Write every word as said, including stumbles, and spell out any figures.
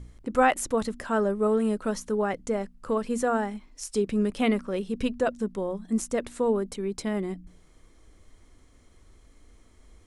The bright spot of colour rolling across the white deck caught his eye. Stooping mechanically, he picked up the ball and stepped forward to return it.